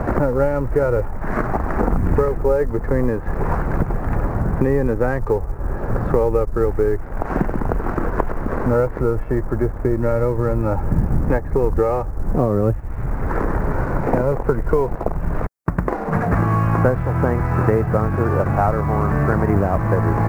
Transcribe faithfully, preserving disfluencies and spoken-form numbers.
That ram's got a broke leg between his knee and his ankle. Swelled up real big. And the rest of those sheep are just feeding right over in the next little draw. Oh, really? Yeah, that's pretty cool. Special thanks to Dave Bunker of Powderhorn Primitive Outfitters.